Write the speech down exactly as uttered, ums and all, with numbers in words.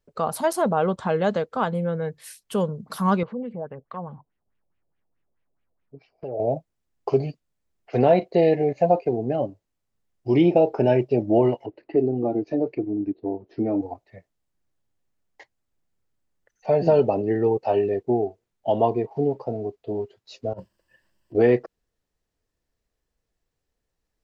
그러니까 살살 말로 달래야 될까? 아니면은 좀 강하게 훈육해야 될까? 막. 글쎄요. 그, 그 나이 때를 생각해보면, 우리가 그 나이 때 뭘 어떻게 했는가를 생각해보는 게 더 중요한 것 같아. 음, 살살 말로 달래고, 엄하게 훈육하는 것도 좋지만, 왜